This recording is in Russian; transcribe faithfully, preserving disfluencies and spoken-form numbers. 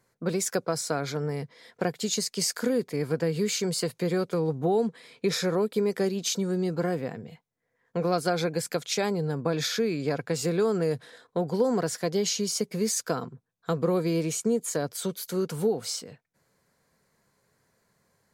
близко посаженные, практически скрытые, выдающимся вперед лбом и широкими коричневыми бровями. Глаза же госковчанина большие, ярко-зеленые, углом расходящиеся к вискам, а брови и ресницы отсутствуют вовсе.